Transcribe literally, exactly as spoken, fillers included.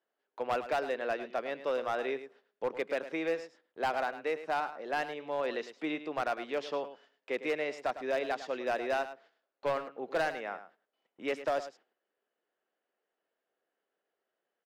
como alcalde en el Ayuntamiento de Madrid, porque percibes la grandeza, el ánimo, el espíritu maravilloso que tiene esta ciudad y la solidaridad con Ucrania. Y estas